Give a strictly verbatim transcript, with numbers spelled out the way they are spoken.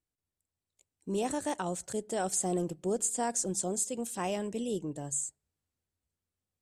Mehrere Auftritte auf seinen Geburtstags- und sonstigen Feiern belegen das.